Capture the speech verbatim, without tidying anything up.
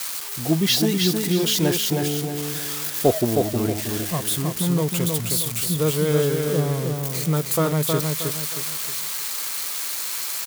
Губиш се и откриваш нещо, нещо по-хубаво дори. Абсолютно много често. Даже това е най-често.